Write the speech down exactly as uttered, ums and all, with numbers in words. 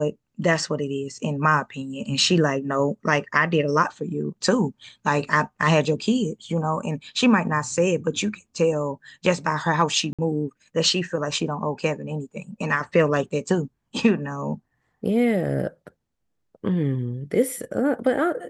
but that's what it is, in my opinion. And she like, no, like, I did a lot for you too. Like, I, I had your kids, you know, and she might not say it, but you can tell just by her, how she moved, that she feel like she don't owe Kevin anything. And I feel like that too, you know. Yeah. Mm, this, uh, but uh,